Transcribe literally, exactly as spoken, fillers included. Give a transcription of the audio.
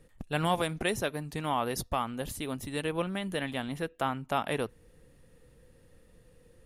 La nuova impresa continuò ad espandersi considerevolmente negli anni settanta ed ottanta.